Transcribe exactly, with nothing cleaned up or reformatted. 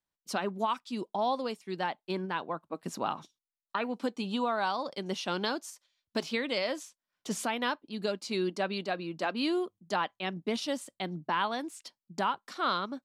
So I walk you all the way through that in that workbook as well. I will put the U R L in the show notes, but here it is. To sign up, you go to w w w dot ambitious and balanced dot com